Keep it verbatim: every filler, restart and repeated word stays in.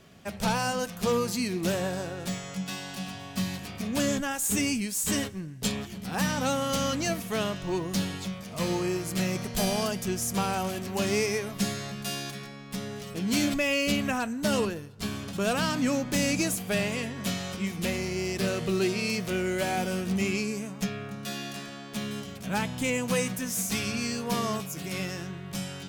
That pile of clothes you left. When I see you sitting out on your front porch, I always make a point to smile and wave. And you may not know it, but I'm your biggest fan. You've made a believer out of me, and I can't wait to see you once again.